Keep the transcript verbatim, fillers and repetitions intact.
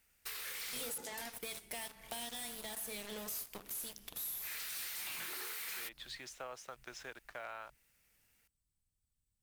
Y está cerca para ir a hacer los tourcitos. De hecho sí está bastante cerca